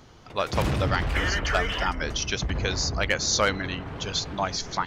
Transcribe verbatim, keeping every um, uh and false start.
like top of the rankings in terms of damage, just because I get so many just nice flank